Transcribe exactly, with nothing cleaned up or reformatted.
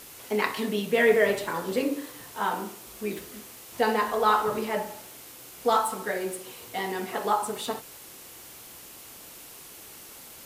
And that can be very, very challenging. Um, we've done that a lot where we had lots of grades and um, had lots of shut